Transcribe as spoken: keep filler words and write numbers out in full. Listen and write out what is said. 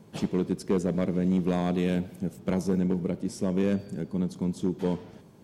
či politické zabarvení vlád je v Praze nebo v Bratislavě. Konec konců po